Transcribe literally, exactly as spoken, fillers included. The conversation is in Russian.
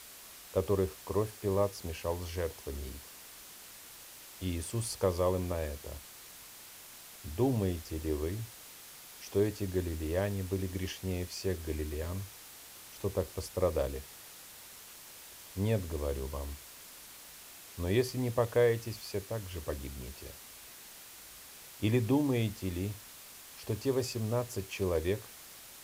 которых кровь Пилат смешал с жертвами их. И Иисус сказал им на это: «Думаете ли вы, что эти галилеяне были грешнее всех галилеян, что так пострадали? Нет, говорю вам. Но если не покаетесь, все так же погибнете. Или думаете ли, что те восемнадцать человек,